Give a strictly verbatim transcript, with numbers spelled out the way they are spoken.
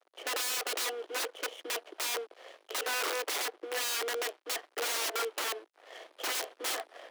چراغ از چشمت من چراغ از میان مهنه بیابیدم چشمه